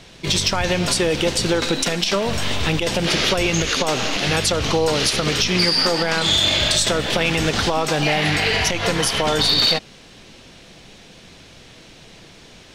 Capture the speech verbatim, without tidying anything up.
We just try them to get to their potential and get them to play in the club, and that's our goal, is from a junior program to start playing in the club and then take them as far as we can.